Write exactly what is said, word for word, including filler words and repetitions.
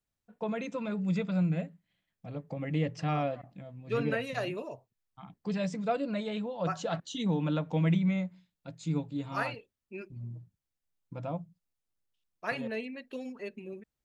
Comedy तो मैं मुझे पसंद है, मतलब कॉमेडी अच्छा हाँ हाँ, अ, जो मुझे भी नई लगता है। आई हो। हाँ कुछ ऐसी बताओ जो नई आई हो, अच्छी मा- अच्छी हो, मतलब कॉमेडी में अच्छी हो कि हाँ। भाई, हम्म, बताओ भाई कोई। नई में तुम एक मूवी